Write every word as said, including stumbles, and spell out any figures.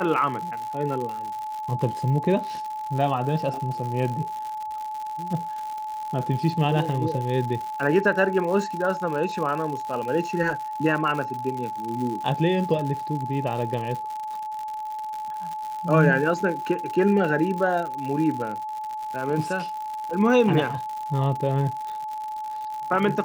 العمل يعني فاينل العمل. انت بتسموه كده؟ لا ما عندناش اصلا المسميات دي. ما بتمشيش معانا احنا المسميات دي. انا جيت اترجم اوسكي دي اصلا ما لقيتش معناها مصطلح، ما لقيتش ليها ليها معنى في الدنيا في الوجود. هتلاقي انتوا الفتوه جديد على جامعتكم. اه يعني اصلا ك... كلمه غريبه مريبه، فاهم انت؟ المهم يعني اه تمام. فاهم انت